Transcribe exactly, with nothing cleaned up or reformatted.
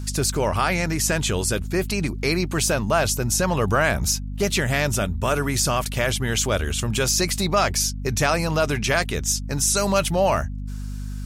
to score high-end essentials at fifty to eighty percent less than similar brands. Get your hands on buttery soft cashmere sweaters from just sixty bucks, Italian leather jackets, and so much more.